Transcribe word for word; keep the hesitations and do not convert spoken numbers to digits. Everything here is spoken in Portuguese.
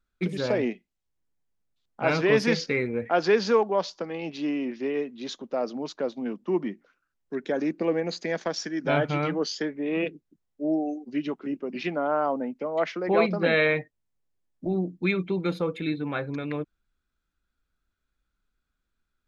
Isso aí. Às, ah, vezes, às vezes eu gosto também de ver, de escutar as músicas no YouTube, porque ali pelo menos tem a facilidade uhum. de você ver o videoclipe original, né? Então eu acho legal pois também. É. O, o YouTube eu só utilizo mais o meu nome.